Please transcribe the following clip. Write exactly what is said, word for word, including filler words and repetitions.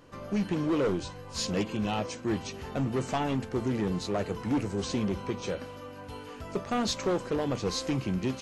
Weeping willows, snaking arch bridge, and refined pavilions like a beautiful scenic picture. The past twelve kilometre stinking ditch